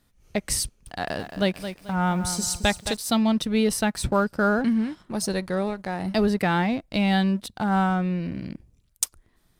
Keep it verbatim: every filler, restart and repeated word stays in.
ex- uh, like, like um, suspected someone to be a sex worker. Mm-hmm. Was it a girl or guy? It was a guy, and um,